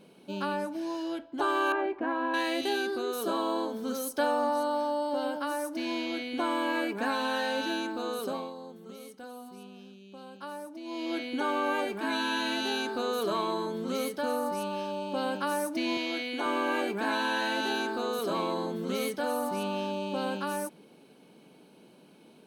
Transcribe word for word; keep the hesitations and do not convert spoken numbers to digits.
I would not guidance of the stars, but I would not guidance of the stars, but I would not reap along the stars, but I would not reap along the stars, but I